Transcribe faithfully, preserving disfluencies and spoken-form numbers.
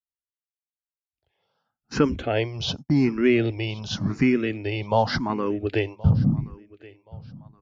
Sometimes being real means revealing the marshmallow within.